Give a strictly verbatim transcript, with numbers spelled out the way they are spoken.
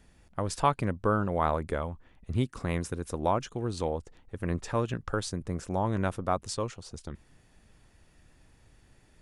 I was talking to Byrne a while ago, and he claims that it's a logical result if an intelligent person thinks long enough about the social system.